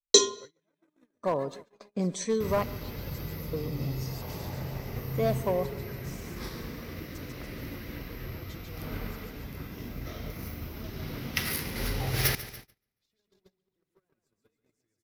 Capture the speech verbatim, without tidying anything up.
God in true righteousness. Therefore,